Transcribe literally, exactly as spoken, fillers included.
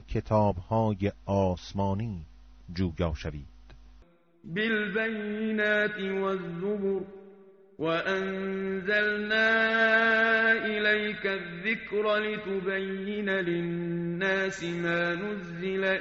کتاب‌های آسمانی جویا شوید. بالبینات والزبر وأنزلنا إليك الذكر لتبين للناس ما نزل